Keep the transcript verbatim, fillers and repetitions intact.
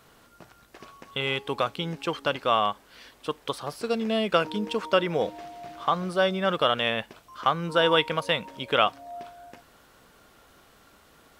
えーとガキンチョふたりか。ちょっとさすがにね、ガキンチョふたりも犯罪になるからね。犯罪はいけません。いくら